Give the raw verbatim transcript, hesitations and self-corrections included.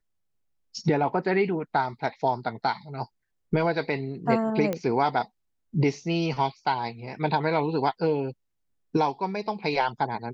เดี๋ยวเราก็จะได้ดูตามแพลตฟอร์มต่างๆเนาะไม่ว่าจะเป็น ใช่ Netflix หรือว่าแบบ Disney Hotstar อย่างเงี้ยมันทำให้เรารู้สึกว่าเออเราก็ไม่ต้องพยายามขนาดนั้น